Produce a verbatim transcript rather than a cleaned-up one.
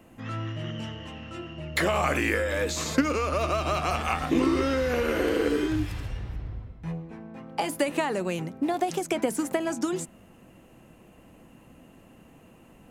¡Caries! Es de Halloween. No dejes que te asusten los dulces.